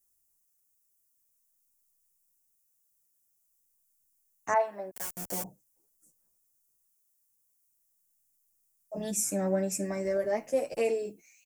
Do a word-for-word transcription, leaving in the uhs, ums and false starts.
Ay, me encantó. Buenísima, buenísima. Y de verdad que el,